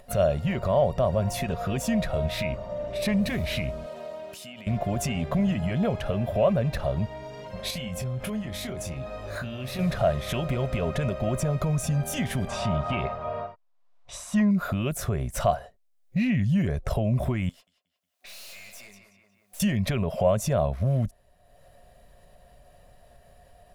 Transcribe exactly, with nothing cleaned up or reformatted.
在粤港澳大湾区的核心城市深圳市，毗邻国际工业原料城华南城，是一家专业设计和生产手表表针的国家高新技术企业。星河璀璨，日月同辉，时间见证了华夏五